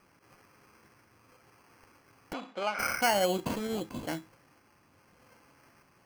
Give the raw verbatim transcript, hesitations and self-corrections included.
Плохая ученица.